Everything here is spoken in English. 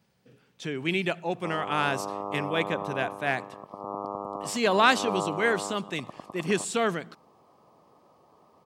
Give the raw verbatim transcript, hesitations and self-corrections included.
too. We need to open our eyes and wake up to that fact. See, Elisha was aware of something that his servant